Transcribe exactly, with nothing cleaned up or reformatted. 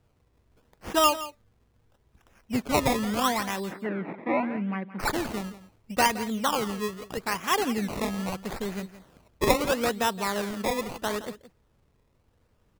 So, because I know and I was very firm in my precision, that didn't bother me. If I hadn't been firm in my precision, I would have let that bother me. I would have started